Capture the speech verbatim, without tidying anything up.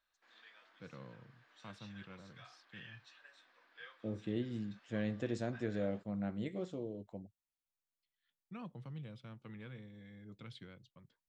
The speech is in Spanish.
pero pasa muy rara vez, creo. Ok, y suena interesante, o sea, ¿con amigos o cómo? No, con familia, o sea, familia de, de otras ciudades, ponte.